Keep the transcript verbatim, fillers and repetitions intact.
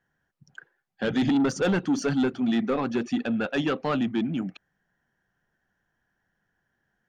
هذه المسألة سهلة لدرجة أن أي طالب يمكن